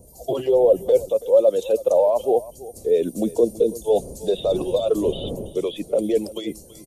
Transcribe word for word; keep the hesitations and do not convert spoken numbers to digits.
Julio, Alberto, a toda la mesa de trabajo, eh, muy contento de saludarlos, pero sí también muy